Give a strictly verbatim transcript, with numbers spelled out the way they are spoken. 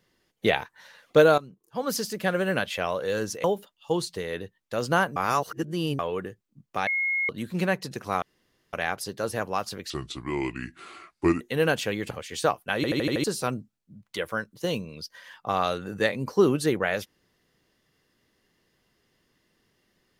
Yeah. But um, Home Assistant, kind of in a nutshell, is self-hosted, does not file in the cloud by you can connect it to cloud apps. It does have lots of extensibility, but in a nutshell, you're to host yourself. Now, you, you use this on different things. Uh, that includes a Raspberry